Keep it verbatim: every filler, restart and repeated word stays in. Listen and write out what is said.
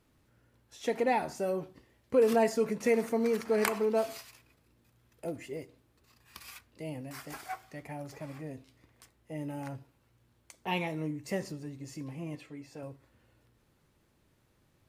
Let's check it out. So put a nice little container for me. Let's go ahead and open it up. Oh shit. Damn, that that, that kind was kind of good. And uh, I ain't got no utensils, as you can see my hands free, so